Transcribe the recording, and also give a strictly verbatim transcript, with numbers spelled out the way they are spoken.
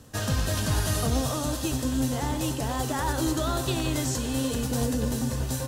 大きく何かが動き出したる